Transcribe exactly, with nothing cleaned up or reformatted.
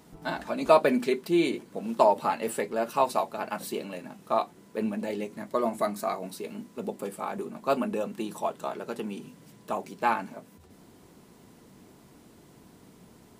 อ่าคราวนี้ก็เป็นคลิปที่ผมต่อผ่านเอฟเฟกต์แล้วเข้าเสาการอัดเสียงเลยนะก็เป็นเหมือนไดเรกนะก็ลองฟังซาวของเสียงระบบไฟฟ้าดูนะก็เหมือนเดิมตีคอร์ดก่อนแล้วก็จะมีเกากีตาร์นะครับ